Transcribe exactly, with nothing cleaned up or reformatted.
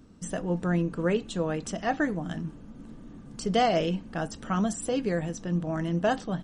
that will bring great joy to everyone. Today, God's promised Savior has been born in Bethlehem.